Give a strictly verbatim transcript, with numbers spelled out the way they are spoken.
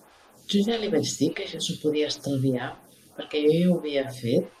Jo ja li vaig dir que això s'ho podia estalviar, perquè jo ja ho havia fet.